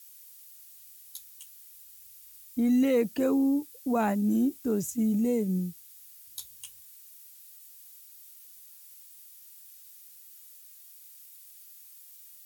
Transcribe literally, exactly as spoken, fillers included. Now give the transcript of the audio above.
Ilé kéwú wà ní tòsí ilé mi.